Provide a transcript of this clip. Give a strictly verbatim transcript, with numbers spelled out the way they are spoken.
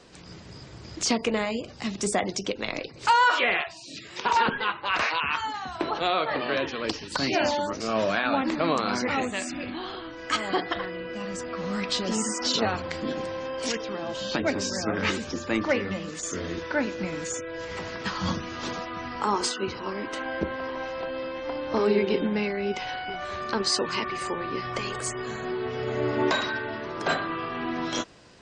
Chuck and I have decided to get married. Oh! Yes! Oh, congratulations. Thanks, Mister Oh, Alec, come on. Oh, sweet. Oh, honey, that is gorgeous. Chuck. We're thrilled. Thank We're you. thrilled. Thank Great you. news. Great. Great news. Oh. oh, sweetheart. Oh, you're getting married. I'm so happy for you. Thanks.